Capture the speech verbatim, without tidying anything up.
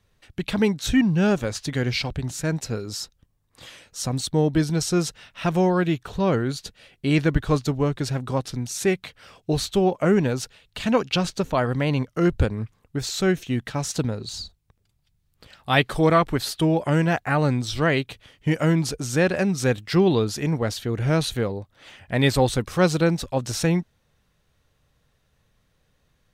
becoming too nervous to go to shopping centres. Some small businesses have already closed, either because the workers have gotten sick or store owners cannot justify remaining open with so few customers. I caught up with store owner Alan Zrake, who owns Z and Z Jewelers in Westfield Hurstville, and is also president of the Saint